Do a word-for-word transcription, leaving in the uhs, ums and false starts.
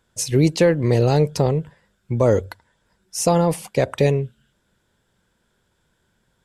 Richard Melancthon Burke, son of Captain